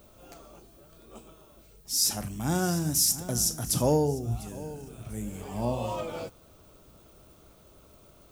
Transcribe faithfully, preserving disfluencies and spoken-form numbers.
سرمست از عطای ریحان